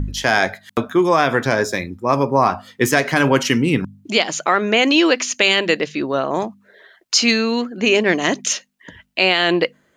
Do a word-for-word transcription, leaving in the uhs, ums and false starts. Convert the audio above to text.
check. Google advertising, blah, blah, blah. Is that kind of what you mean? Yes. Our menu expanded, if you will, to the internet. And